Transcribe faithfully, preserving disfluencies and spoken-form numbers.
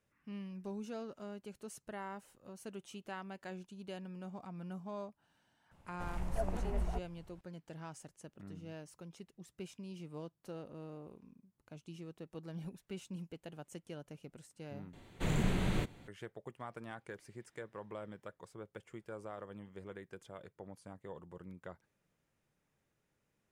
Hmm, bohužel těchto zpráv se dočítáme každý den mnoho a mnoho a musím říct, že mě to úplně trhá srdce, protože hmm. skončit úspěšný život, každý život je podle mě úspěšný, v dvaceti pěti letech je prostě... Hmm. Takže pokud máte nějaké psychické problémy, tak o sebe pečujte a zároveň vyhledejte třeba i pomoc nějakého odborníka.